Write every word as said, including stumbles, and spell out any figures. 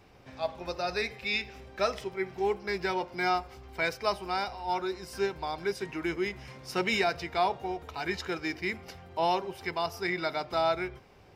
आपको बता दें कि कल सुप्रीम कोर्ट ने जब अपना फैसला सुनाया और इस मामले से जुड़ी हुई सभी याचिकाओं को खारिज कर दी थी और उसके बाद से ही लगातार